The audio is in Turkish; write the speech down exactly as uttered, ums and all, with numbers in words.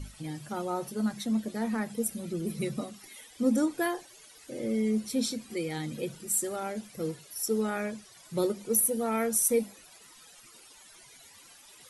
Yani kahvaltıdan akşama kadar herkes noodle yiyor. Noodle da e, çeşitli, yani etlisi var, tavuklusu var, balıklısı var, seb